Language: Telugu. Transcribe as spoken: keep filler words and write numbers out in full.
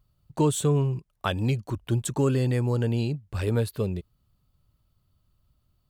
కోసం అన్నీ గుర్తుంచుకోలేనేమోనని భయమేస్తోంది.